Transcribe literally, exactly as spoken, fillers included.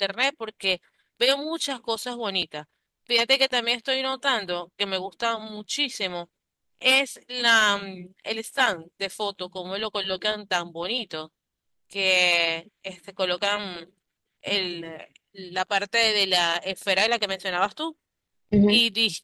internet porque veo muchas cosas bonitas. Fíjate que también estoy notando que me gusta muchísimo es la, mm, el stand de foto, como lo colocan tan bonito, que este, colocan el, la parte de la esfera de la que mencionabas tú Ujú. y dis-